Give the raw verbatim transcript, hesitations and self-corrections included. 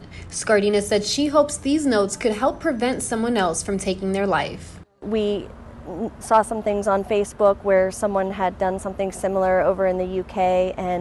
Scardina said she hopes these notes could help prevent someone else from taking their life. We saw some things on Facebook where someone had done something similar over in the U K, and